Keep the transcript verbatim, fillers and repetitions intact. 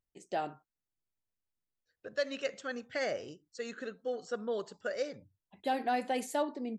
It's done. But then you get twenty p, so you could have bought some more to put in. I don't know if they sold them in